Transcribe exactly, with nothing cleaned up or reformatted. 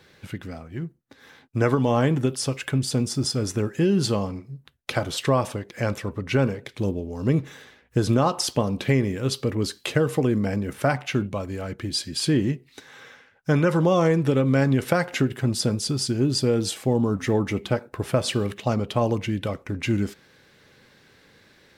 scientific value. Never mind that such consensus as there is on catastrophic anthropogenic global warming is not spontaneous, but was carefully manufactured by the I P C C. And never mind that a manufactured consensus is, as former Georgia Tech professor of climatology Doctor Judith